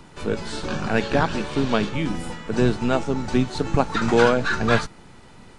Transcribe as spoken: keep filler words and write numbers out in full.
And it got me through my youth, but there's nothing beats a plucking boy. I got